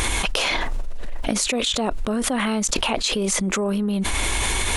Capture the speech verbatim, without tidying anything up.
and stretched out both our hands to catch his and draw him in.